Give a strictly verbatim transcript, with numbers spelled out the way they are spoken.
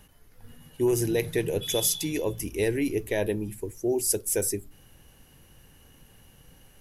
He was elected a trustee of the Erie Academy for four successive